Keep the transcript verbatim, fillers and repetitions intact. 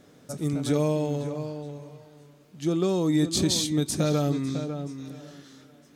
اینجا جلوی چشم ترم